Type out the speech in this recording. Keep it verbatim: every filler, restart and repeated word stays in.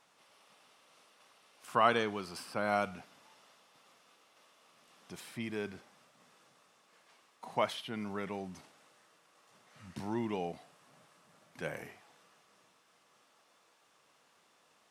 Friday was a sad, defeated, question-riddled, brutal day.